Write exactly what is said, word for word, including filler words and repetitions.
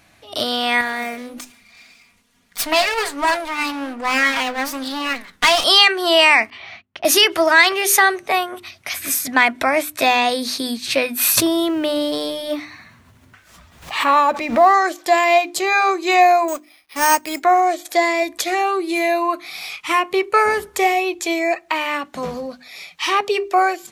and Tomato was wondering why I wasn't here. I am here. Is he blind or something? Because this is my birthday. He should see me. Happy birthday to you. Happy birthday to you. Happy birthday, dear Apple. Happy birthday.